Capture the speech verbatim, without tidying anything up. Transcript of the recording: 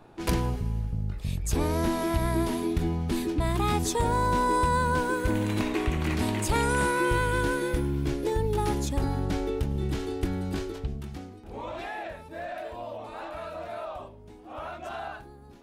잘 말아줘 잘 눌러줘